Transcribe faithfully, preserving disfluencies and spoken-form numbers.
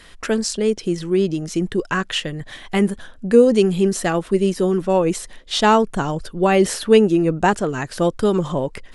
translate his readings into action, and, goading himself with his own voice, shout out while swinging a battle-axe or tomahawk,